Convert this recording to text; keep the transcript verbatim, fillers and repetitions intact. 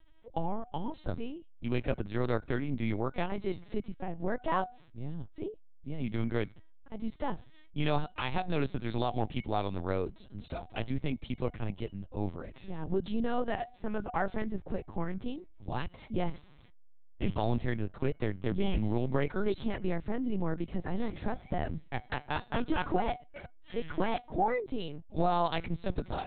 are awesome. See? You wake up at zero dark thirty and do your workout? I did fifty-five workouts. Yeah. See? Yeah, you're doing good. I do stuff. You know, I have noticed that there's a lot more people out on the roads and stuff. I do think people are kind of getting over it. Yeah, well, do you know that some of our friends have quit quarantine? What? Yes. They voluntarily quit? They're, they're yes. being rule breakers? They can't be our friends anymore because I don't trust them. They just quit. They quit quarantine. Well, I can sympathize.